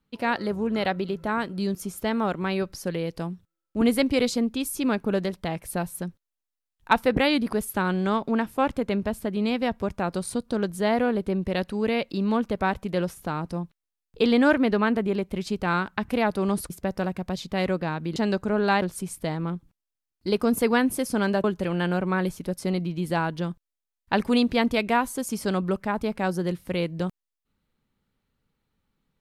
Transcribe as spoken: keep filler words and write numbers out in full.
le vulnerabilità di un sistema ormai obsoleto. Un esempio recentissimo è quello del Texas. A febbraio di quest'anno una forte tempesta di neve ha portato sotto lo zero le temperature in molte parti dello stato e l'enorme domanda di elettricità ha creato uno squilibrio rispetto alla capacità erogabile, facendo crollare il sistema. Le conseguenze sono andate oltre una normale situazione di disagio. Alcuni impianti a gas si sono bloccati a causa del freddo.